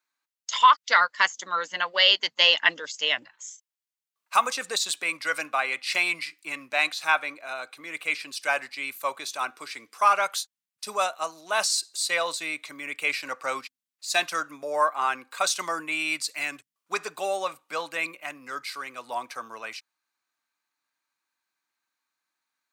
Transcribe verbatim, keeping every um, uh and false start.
talk to our customers in a way that they understand us. How much of this is being driven by a change in banks having a communication strategy focused on pushing products to a, a less salesy communication approach centered more on customer needs and with the goal of building and nurturing a long-term relationship?